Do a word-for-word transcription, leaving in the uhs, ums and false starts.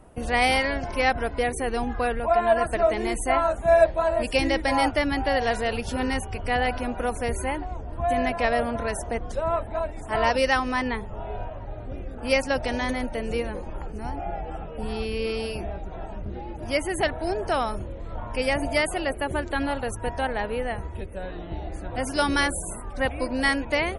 Israel quiere apropiarse de un pueblo que no le pertenece y que independientemente de las religiones que cada quien profese, tiene que haber un respeto a la vida humana. Y es lo que no han entendido, ¿no? Y, y ese es el punto, que ya, ya se le está faltando el respeto a la vida. Es lo más repugnante